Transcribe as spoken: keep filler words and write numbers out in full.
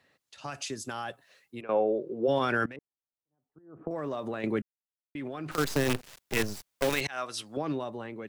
touch is not, you know, one, or maybe three or four love language. Maybe one person is only has one love language.